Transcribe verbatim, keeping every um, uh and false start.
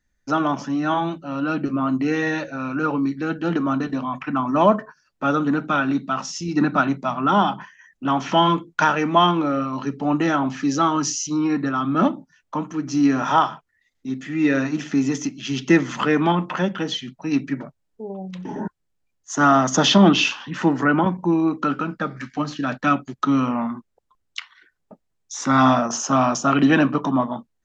Par exemple, l'enseignant euh, leur demandait, euh, leur, leur, leur demandait de rentrer dans l'ordre, par exemple, de ne pas aller par-ci, de ne pas aller par-là. L'enfant carrément euh, répondait en faisant un signe de la main, comme pour dire « ah ». Et puis, euh, il faisait, j'étais vraiment très, très surpris. Et puis, bon, oh. ça, ça change. Il faut vraiment que quelqu'un tape du poing sur la table pour que ça, ça, ça redevienne un peu comme avant.